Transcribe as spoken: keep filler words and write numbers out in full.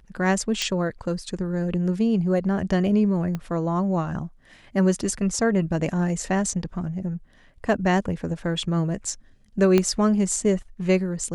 The grass was short, close to the road, and Levin, who had not done any mowing for a long while, and was disconcerted by the eyes fastened upon him, cut badly for the first moments, though he swung his scythe vigorously